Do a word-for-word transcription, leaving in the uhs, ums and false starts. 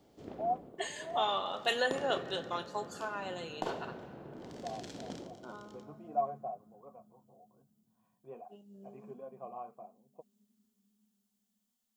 อ๋อเป็นเรื่องที่แบบเกิดตอนเข้าค่ายอะไรอย่างงี้เหรอคะใช่ใช่ใช่อ๋อเป็นรุ่นพี่เล่าให้ฟังผมก็แบบโอ้โหเนี่ยแหละอือันนี้คือเรื่องที่เขามเล่าให้ฟัง